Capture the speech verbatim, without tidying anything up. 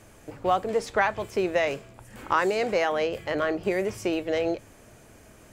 Welcome to Scrapple T V. I'm Ann Bailey, and I'm here this evening